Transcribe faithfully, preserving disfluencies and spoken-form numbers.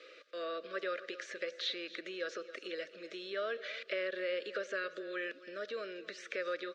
a Magyar Pék Szövetség díjazott életmű díjjal. Erre igazából nagyon büszke vagyok.